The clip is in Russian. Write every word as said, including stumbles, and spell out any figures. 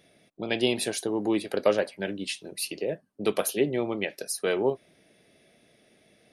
Мы надеемся, что вы будете продолжать энергичные усилия до последнего момента своего